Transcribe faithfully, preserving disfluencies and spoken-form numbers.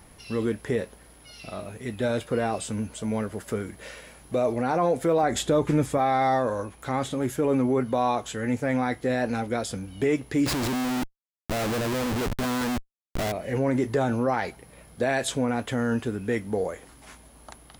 real good pit. Uh, it does put out some, some wonderful food. But when I don't feel like stoking the fire or constantly filling the wood box or anything like that, and I've got some big pieces of meat uh, that I want to get done uh, and want to get done right, that's when I turn to the big boy.